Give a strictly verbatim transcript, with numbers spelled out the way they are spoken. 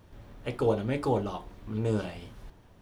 ไอ้โกรธน่ะไม่โกรธหรอกมันเหนื่อย